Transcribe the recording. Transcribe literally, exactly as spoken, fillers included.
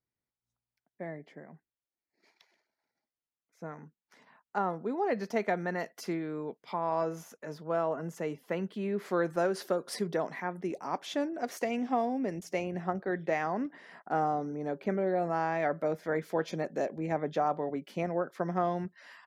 Very true. So, um, we wanted to take a minute to pause as well and say thank you for those folks who don't have the option of staying home and staying hunkered down. Um, you know, Kimberly and I are both very fortunate that we have a job where we can work from home.